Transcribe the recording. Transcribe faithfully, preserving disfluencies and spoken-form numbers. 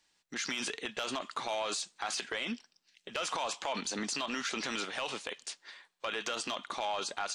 which means it does not cause acid rain. It does cause problems. I mean, it's not neutral in terms of health effect, but it does not cause acid